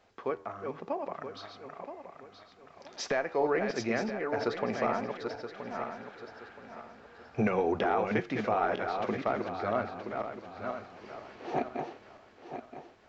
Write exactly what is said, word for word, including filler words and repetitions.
put on the pull-up bars. Static O-rings again, S S twenty-five. No Dow fifty-five, S S twenty-five was done.